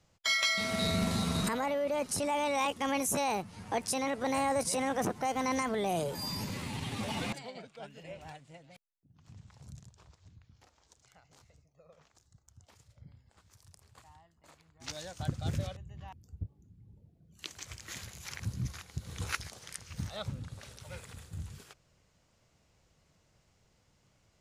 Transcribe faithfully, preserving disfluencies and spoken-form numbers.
हमारी वीडियो अच्छी लगे लाइक कमेंट शेयर, और चैनल पर नए हो तो चैनल को सब्सक्राइब करना ना भूले। काट काट आया।